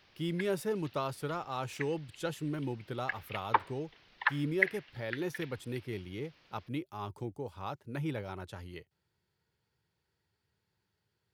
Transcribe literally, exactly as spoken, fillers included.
کیمیا سے متاثرہ آشوب چشم میں مبتلا افراد کو کیمیا کے پھیلنے سے بچنے کے لیے اپنی آنکھوں کو ہاتھ نہیں لگانا چاہیے۔